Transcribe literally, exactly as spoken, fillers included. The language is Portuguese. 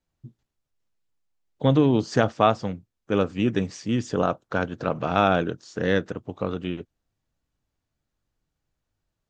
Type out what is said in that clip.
Quando se afastam pela vida em si, sei lá, por causa de trabalho, etcétera, por causa de